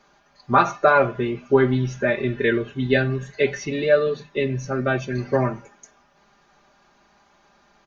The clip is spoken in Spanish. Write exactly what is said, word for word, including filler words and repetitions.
Más tarde fue vista entre los villanos exiliados en Salvation Run.